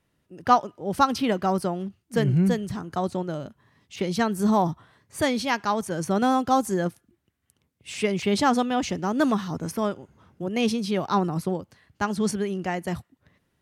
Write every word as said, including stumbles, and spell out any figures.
高我放弃了高中正、嗯、正常高中的选项之后，剩下高职的时候，那时候高职的选学校的时候没有选到那么好的时候，我内心其实有懊恼，说我当初是不是应该再